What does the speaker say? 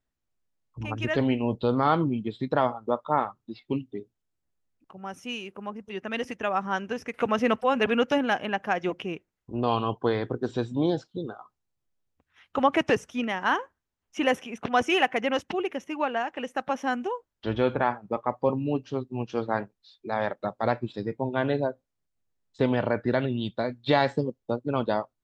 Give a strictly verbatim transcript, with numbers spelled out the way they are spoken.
¿Qué Como quiere? siete minutos, mami. Yo estoy trabajando acá. Disculpe. ¿Cómo así? ¿Cómo así? Pues yo también estoy trabajando. Es que, ¿cómo así? ¿No puedo vender minutos en la, en la calle o qué? No, no puede, porque esta es mi esquina. ¿Cómo que tu esquina? ¿Ah? Si la esquina, ¿cómo así? La calle no es pública, está igualada. ¿Qué le está pasando? Yo llevo trabajando acá por muchos, muchos años. La verdad, para que ustedes se pongan esas, se me retira, niñita. Ya este, no, ya